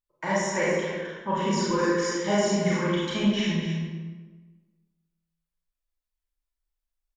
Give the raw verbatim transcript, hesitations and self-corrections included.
aspect of his works has enjoyed attention.